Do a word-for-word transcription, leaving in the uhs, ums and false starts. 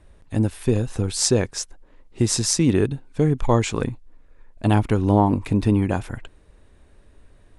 In the fifth or sixth, he succeeded very partially, and after long continued effort.